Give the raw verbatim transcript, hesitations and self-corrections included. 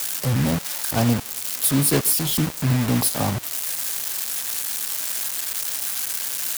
Ende einen zusätzlichen Mündungsarm.